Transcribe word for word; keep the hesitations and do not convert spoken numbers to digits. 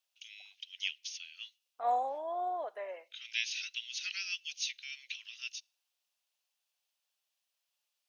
좀 돈이 없어요. 어, 네. 그런데 사, 너무 사랑하고 지금 결혼하지